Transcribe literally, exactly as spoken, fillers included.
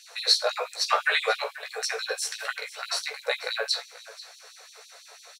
Just, uh, it's not really biomedical synthesis, it's definitely plastic, like that's